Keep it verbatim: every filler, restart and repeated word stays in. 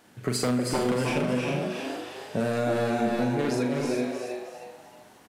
Personification. Uh, and here's the